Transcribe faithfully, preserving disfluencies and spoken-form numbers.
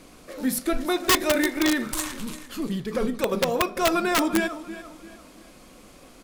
biscuit मिलती करी cream पीठ का लिंक बतावत कालने होते